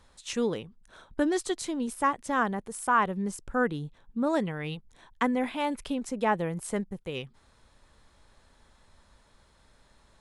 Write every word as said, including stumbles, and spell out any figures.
Truly. But Mister Toomey sat down at the side of Miss Purdy, millinery, and their hands came together in sympathy.